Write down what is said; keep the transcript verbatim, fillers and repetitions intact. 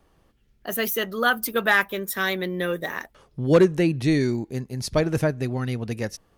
as I said, love to go back in time and know that. What did they do, in, in spite of the fact that they weren't able to get